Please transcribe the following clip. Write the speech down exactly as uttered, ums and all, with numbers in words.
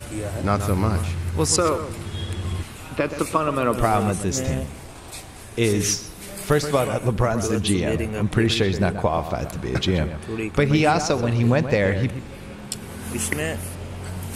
Yeah, not so much. Well, so that's the fundamental problem with this team. Is first of all, LeBron's the G M. I'm pretty sure he's not qualified to be a G M. But he also, when he went there, he